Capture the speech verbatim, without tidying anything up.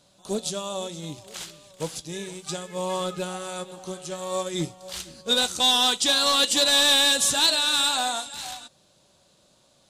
کجایی گفتی جوادم کجایی به خاک حجره سرم